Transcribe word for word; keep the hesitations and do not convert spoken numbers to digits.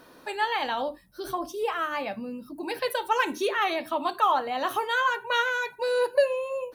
เป็นนั่นแหละแล้วคือเขาขี้อายอ่ะมึงคือกูไม่เคยเจอฝรั่งขี้อายอย่างเขามาก่อนเลยแล้วเขาน่ารักมากมึง